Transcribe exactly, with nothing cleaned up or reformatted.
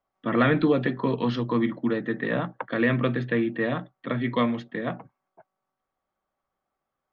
Parlamentu bateko osoko bilkura etetea, kalean protesta egitea, trafikoa moztea?